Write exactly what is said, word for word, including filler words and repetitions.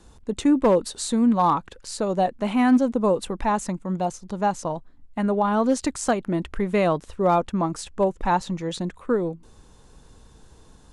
The two boats soon locked, so that the hands of the boats were passing from vessel to vessel, and the wildest excitement prevailed throughout amongst both passengers and crew.